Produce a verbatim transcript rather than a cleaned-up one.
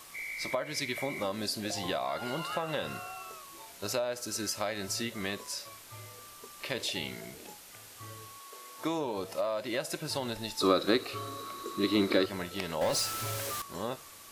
Sobald wir sie gefunden haben, müssen wir sie jagen und fangen. Das heißt, es ist Hide and Seek mit Catching. Gut, äh, die erste Person ist nicht so weit weg. Wir gehen gleich einmal hier hinaus. Ja,